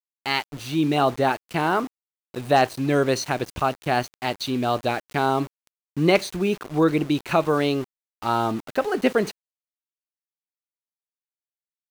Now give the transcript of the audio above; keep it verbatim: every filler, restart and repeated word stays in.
at gmail dot com. That's nervous habits podcast at gmail dot com. Next week, we're going to be covering um, a couple of different